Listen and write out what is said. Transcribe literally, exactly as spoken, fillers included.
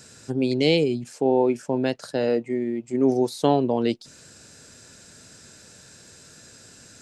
terminé, il faut il faut mettre, heu, du du nouveau sang dans l'équipe.